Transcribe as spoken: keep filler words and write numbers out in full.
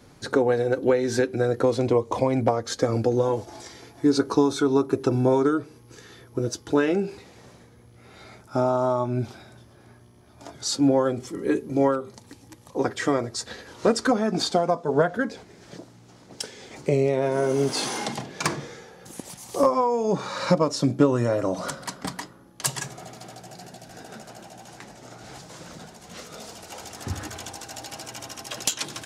Just go in and it weighs it, and then it goes into a coin box down below. Here's a closer look at the motor when it's playing. Um, some more more electronics. Let's go ahead and start up a record. And oh, how about some Billy Idol?